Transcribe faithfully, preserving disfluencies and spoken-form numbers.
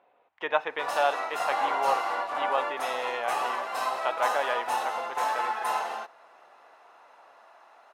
¿Qué te hace pensar esta keyword igual tiene aquí mucha traca y hay mucha competencia dentro?